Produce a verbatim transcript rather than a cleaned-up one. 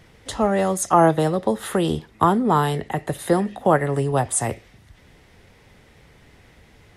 Tutorials are available free online at the Film Quarterly website.